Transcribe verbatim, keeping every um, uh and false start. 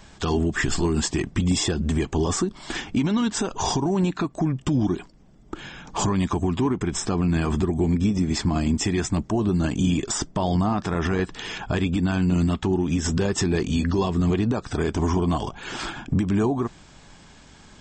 в общей сложности пятьдесят две полосы, именуется «Хроника культуры». Хроника культуры, представленная в другом гиде, весьма интересно подана и сполна отражает оригинальную натуру издателя и главного редактора этого журнала. Библиограф